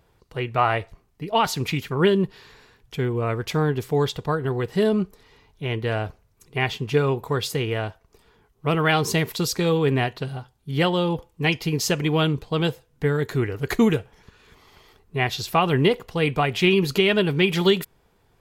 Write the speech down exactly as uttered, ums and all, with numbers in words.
played by the awesome Cheech Marin, to uh, return to force to partner with him. And uh, Nash and Joe, of course, they uh, run around San Francisco in that uh, yellow nineteen seventy-one Plymouth Barracuda, the Cuda. Nash's father, Nick, played by James Gammon of Major League,